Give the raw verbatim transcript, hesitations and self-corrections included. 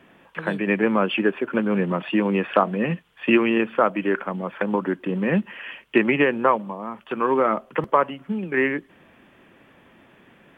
ခိုင်ပြည်နယ်တွင်းမှာရှိတဲ့စစ်ခဏမျိုးတွေမှာစီယုံရေးစမယ်စီယုံရေးစပြီးတဲ့အခါမှာဆိုင်းဘုတ်တွေတင်မယ်တင်ပြီးတဲ့နောက်မှာကျွန်တော်တို့ကပါတီညှိနှိုင်း